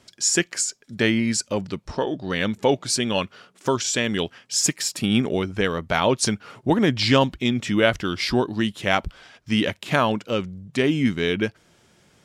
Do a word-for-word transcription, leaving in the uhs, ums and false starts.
six days of the program, focusing on First Samuel sixteen or thereabouts. And we're going to jump into, after a short recap, the account of David